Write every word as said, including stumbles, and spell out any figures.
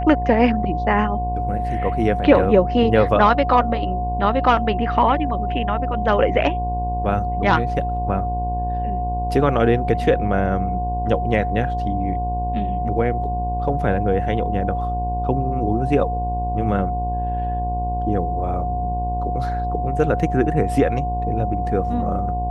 lực cho em thì sao? Đúng đấy, thì có khi em phải Kiểu nhờ nhiều khi nhờ vợ. nói với con mình, nói với con mình thì khó, nhưng mà có khi nói với con dâu lại dễ Vâng, đúng nhở. đấy chị ạ. Vâng. Ừ. Chứ còn nói đến cái chuyện mà nhậu nhẹt nhá, thì Ừ. bố em cũng không phải là người hay nhậu nhẹt đâu, không uống rượu, nhưng mà kiểu ờ, cũng cũng rất là thích giữ thể diện ấy, thế là bình thường Ừ. ờ,